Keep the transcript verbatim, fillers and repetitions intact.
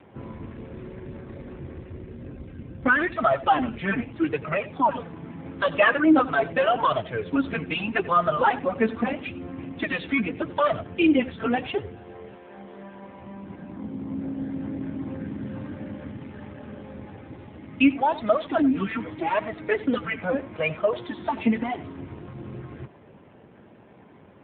Prior to my final journey through the Great Portal, a gathering of my fellow monitors was convened upon the Lightworkers Crash to distribute the final index collection. It was most unusual to have this vessel of report play host to such an event.